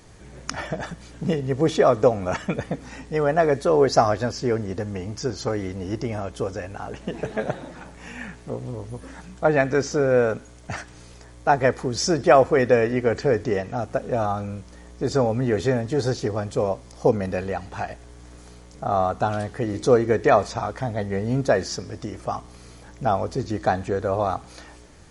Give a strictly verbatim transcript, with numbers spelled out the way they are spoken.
你你不需要动了，因为那个座位上好像是有你的名字，所以你一定要坐在那里。不不不，我想这是大概普世教会的一个特点啊，嗯，就是我们有些人就是喜欢坐后面的两排啊，当然可以做一个调查，看看原因在什么地方。那我自己感觉的话，